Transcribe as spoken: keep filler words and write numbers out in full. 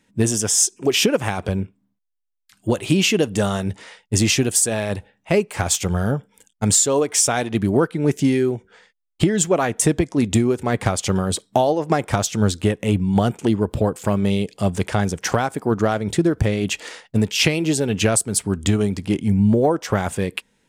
This is a, what should have happened. What he should have done is he should have said, hey, customer, I'm so excited to be working with you. Here's what I typically do with my customers. All of my customers get a monthly report from me of the kinds of traffic we're driving to their page and the changes and adjustments we're doing to get you more traffic